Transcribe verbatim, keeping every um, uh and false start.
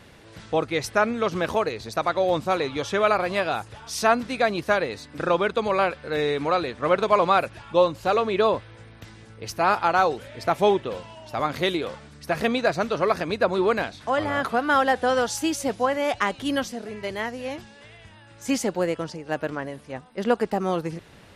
Porque están los mejores. Está Paco González, Joseba Larrañaga, Santi Cañizares, Roberto Molar, eh, Morales, Roberto Palomar, Gonzalo Miró. Está Arauz, está Fouto, está Evangelio, está Gemita Santos. Hola, Gemita, muy buenas. Hola, hola, Juanma, hola a todos. Sí se puede, aquí no se rinde nadie. Sí se puede conseguir la permanencia. Es lo que estamos diciendo.